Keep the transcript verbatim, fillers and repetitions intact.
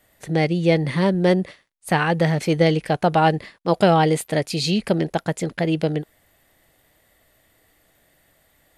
استثماريا هاما ساعدها في ذلك طبعا موقعها الاستراتيجي كمنطقة قريبة من